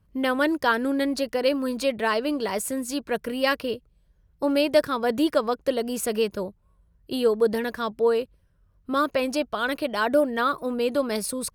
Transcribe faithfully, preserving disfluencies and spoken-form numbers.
नवंनि क़ानूननि जे करे मुंहिंजे driving licence जी प्रक्रिया खे उमेद खां वधीक वक़्तु लॻी सघे थो। इहो ॿुधण खां पोइ मां पंहिंजे पाण खे ॾाढो नाउमेदो महसूसु